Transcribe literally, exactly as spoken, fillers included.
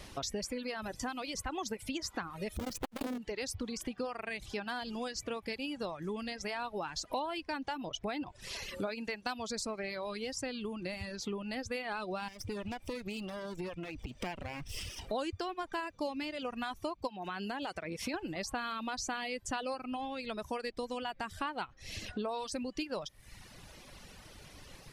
De Silvia Merchan, hoy estamos de fiesta, de fiesta de interés turístico regional, nuestro querido lunes de aguas. Hoy cantamos, bueno, lo intentamos eso de hoy es el lunes, lunes de aguas, de hornazo y vino, de horno y pitarra. Hoy toca comer el hornazo como manda la tradición, esta masa hecha al horno y lo mejor de todo, la tajada, los embutidos.